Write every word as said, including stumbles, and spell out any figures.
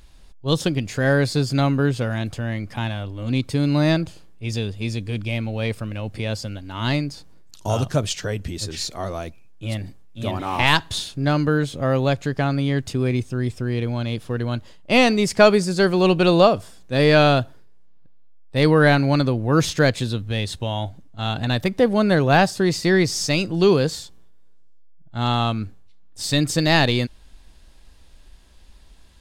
Wilson Contreras' numbers are entering kind of Looney Tune land. He's a he's a good game away from an O P S in the nines. All uh, the Cubs trade pieces are like Ian, going Ian off. Happ's numbers are electric on the year, two eighty-three, three eighty-one, eight forty-one. And these Cubbies deserve a little bit of love. They uh they were on one of the worst stretches of baseball, uh, and I think they've won their last three series. Saint Louis, um, Cincinnati, and